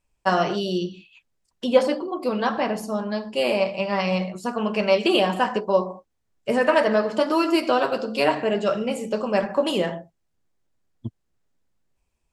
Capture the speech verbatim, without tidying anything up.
Y, y yo soy como que una persona que, en, eh, o sea, como que en el día, ¿sabes? Tipo, exactamente, me gusta el dulce y todo lo que tú quieras, pero yo necesito comer comida.